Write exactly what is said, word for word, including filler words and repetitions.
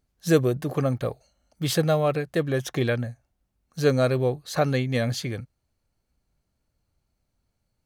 जोबोद दुखुनांथाव, बिसोरनाव आरो टेब्लेट्स गैलानो। जों आरोबाव सान नै नेनांसिगोन।